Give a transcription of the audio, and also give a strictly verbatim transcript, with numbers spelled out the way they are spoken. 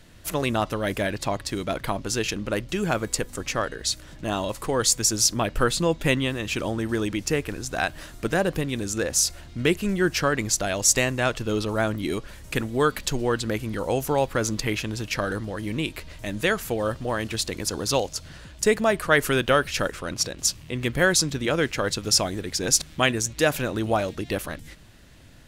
Definitely not the right guy to talk to about composition, but I do have a tip for charters. Now, of course, this is my personal opinion and should only really be taken as that, but that opinion is this: making your charting style stand out to those around you can work towards making your overall presentation as a charter more unique, and therefore more interesting as a result. Take my Cry for the Dark chart, for instance. In comparison to the other charts of the song that exist, mine is definitely wildly different.